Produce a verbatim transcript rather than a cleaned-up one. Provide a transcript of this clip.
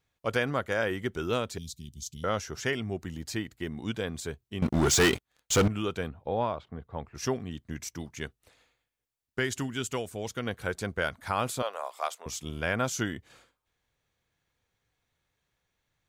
Og Danmark er ikke bedre til at skabe større social mobilitet gennem uddannelse end U S A. Sådan lyder den overraskende konklusion i et nyt studie. Bag studiet står forskerne Christian Bernt Carlsson og Rasmus Landersø.